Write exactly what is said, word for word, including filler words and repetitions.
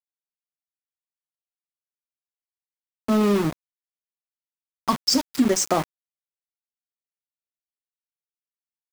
うん。あ、そうなんですか。